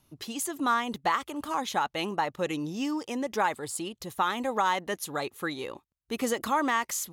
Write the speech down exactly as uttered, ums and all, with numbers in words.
Peace of mind back in car shopping by putting you in the driver's seat to find a ride that's right for you. Because at CarMax,